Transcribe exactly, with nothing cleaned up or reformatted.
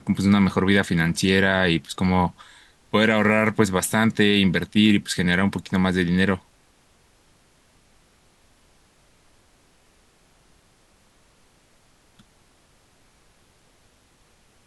pues una mejor vida financiera y pues cómo poder ahorrar pues bastante, invertir y pues generar un poquito más de dinero.